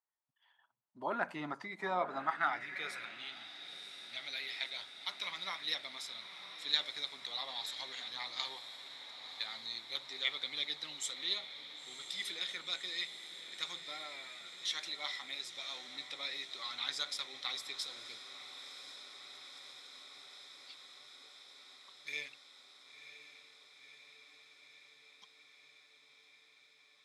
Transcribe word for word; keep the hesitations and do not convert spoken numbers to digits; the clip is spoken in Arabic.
بقول لك ايه، ما تيجي كده بدل ما احنا قاعدين كده زهقانين نعمل اي حاجه، حتى لو هنلعب لعبه مثلا. في لعبه كده كنت بلعبها مع صحابي واحنا قاعدين على القهوه، يعني بجد لعبه جميله جدا ومسليه. وبتيجي في الاخر بقى كده ايه، بتاخد بقى شكل بقى حماس بقى، وان انت بقى ايه تبقى انا عايز اكسب وانت عايز تكسب وكده. ايه؟